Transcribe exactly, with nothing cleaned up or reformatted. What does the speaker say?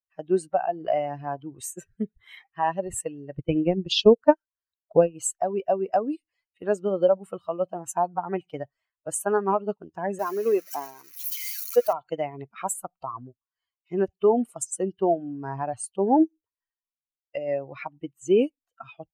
هدوس بقى هدوس ههرس البتنجان بالشوكه كويس قوي قوي قوي. في ناس بتضربه في الخلاط، انا ساعات بعمل كده، بس انا النهارده كنت عايزه اعمله يبقى قطع كده يعني بحاسه بطعمه. هنا التوم، فصين توم هرستهم، أه وحبه زيت، احط